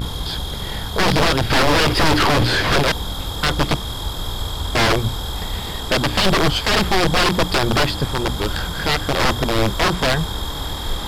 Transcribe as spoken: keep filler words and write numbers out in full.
Ons Radifel weet het goed. We bevinden ons vijfhonderd meter ten westen van de brug. Graag een opening over.